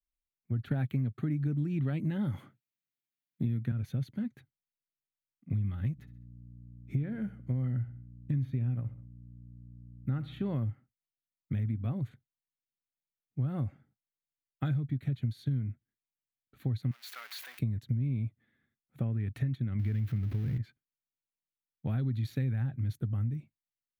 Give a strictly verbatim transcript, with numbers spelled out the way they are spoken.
We're tracking a pretty good lead right now. You got a suspect? We might. Here or in Seattle? Not sure. Maybe both. Well, I hope you catch him soon, before someone starts thinking it's me, with all the attention I'm getting from the police. Why would you say that, Mister Bundy?